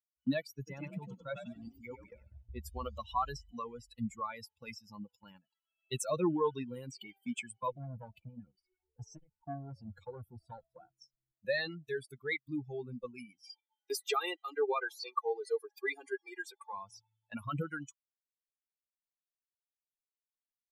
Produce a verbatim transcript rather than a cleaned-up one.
Next, the Danakil Depression in Ethiopia. It's one of the hottest, lowest, and driest places on the planet. Its otherworldly landscape features bubbling volcanoes, acidic pools, and colorful salt flats. Then, there's the Great Blue Hole in Belize. This giant underwater sinkhole is over three hundred meters across and one hundred twenty